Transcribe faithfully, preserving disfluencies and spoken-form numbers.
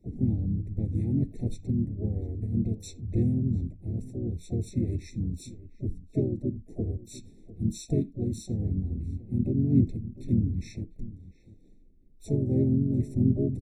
formed by the unaccustomed world and its dim and awful associations with gilded courts and stately ceremony and anointed kingship. So they only fumbled